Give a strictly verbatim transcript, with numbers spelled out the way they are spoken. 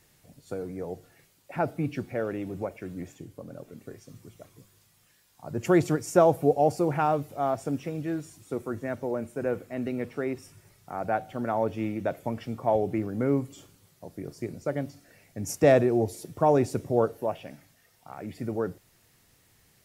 So you'll have feature parity with what you're used to from an open tracing perspective. Uh, the tracer itself will also have uh, some changes. So for example, instead of ending a trace, uh, that terminology, that function call will be removed. Hopefully you'll see it in a second. Instead, it will probably support flushing. Uh, you see the word